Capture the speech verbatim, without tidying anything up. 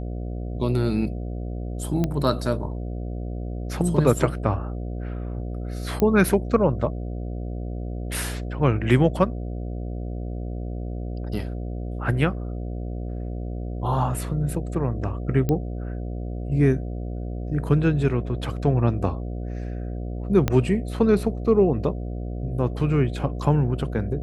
이거는 손보다 작아. 손에 손보다 쏙. 작다. 손에 쏙 들어온다? 잠깐, 리모컨? 아니야. 아니야? 아, 손에 쏙 들어온다. 그리고 이게 이 건전지로도 작동을 한다. 근데 뭐지? 손에 쏙 들어온다? 나 도저히 자- 감을 못 잡겠는데?